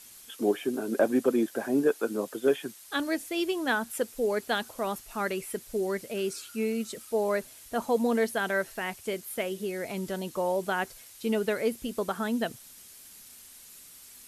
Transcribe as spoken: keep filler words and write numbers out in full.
motion, and everybody's behind it in the opposition. And receiving that support, that cross-party support, is huge for the homeowners that are affected, say here in Donegal, that, you know, there is people behind them.